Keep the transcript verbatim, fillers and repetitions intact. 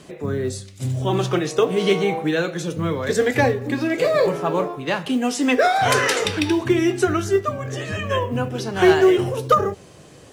Pues jugamos con esto. Ey, ey, ey, cuidado que eso es nuevo, eh. Que se me cae, que se me cae. Por favor, cuidado. Que no se me... ¡Ay, no, qué he hecho! Lo siento muchísimo. No, no pasa nada. Ay, no, justo...